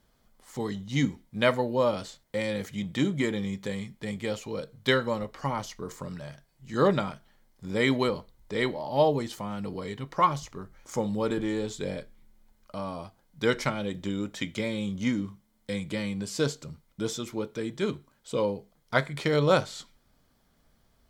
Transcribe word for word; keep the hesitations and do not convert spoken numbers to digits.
for you. Never was. And if you do get anything, then guess what? They're going to prosper from that. You're not. They will. They will always find a way to prosper from what it is that uh, they're trying to do to gain you and gain the system. This is what they do. So I could care less.